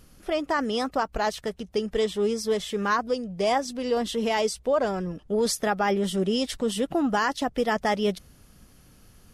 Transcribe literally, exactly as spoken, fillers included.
enfrentamento à prática que tem prejuízo estimado em dez bilhões de reais por ano. Os trabalhos jurídicos de combate à pirataria de